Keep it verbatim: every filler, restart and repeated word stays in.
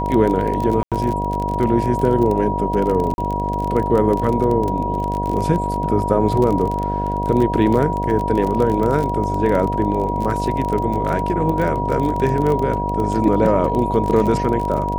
Y bueno, eh, yo no sé si tú lo hiciste en algún momento, pero recuerdo cuando, no sé, entonces estábamos jugando con mi prima, que teníamos la misma edad, entonces llegaba el primo más chiquito como, ah, quiero jugar, dame, déjeme jugar. Entonces no le daba un control desconectado.